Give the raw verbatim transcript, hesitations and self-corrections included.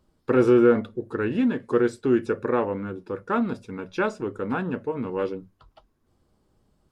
Президент України користується правом недоторканності на час виконання повноважень.